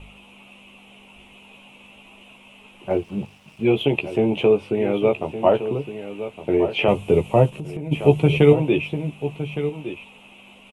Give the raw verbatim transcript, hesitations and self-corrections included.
Yani diyorsun ki senin çalıştığın yer zaten farklı. Hani şartları farklı. Senin o taşeronu değişti. O taşeronu değişti.